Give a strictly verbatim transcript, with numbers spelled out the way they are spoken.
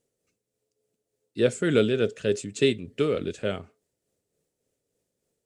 Jeg føler lidt, at kreativiteten dør lidt her.